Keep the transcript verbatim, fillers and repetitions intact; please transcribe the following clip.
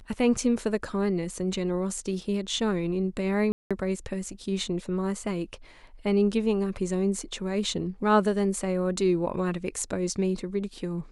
I thanked him for the kindness and generosity he had shown in bearing Mowbray's persecution for my sake, and in giving up his own situation, rather than say or do what might have exposed me to ridicule.